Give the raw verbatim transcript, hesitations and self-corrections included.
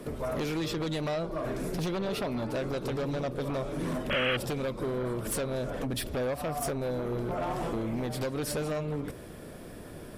Jeżeli się go nie ma, to się go nie osiągnie, tak? Dlatego my na pewno e, w tym roku chcemy być w play-offach, chcemy mieć dobry sezon.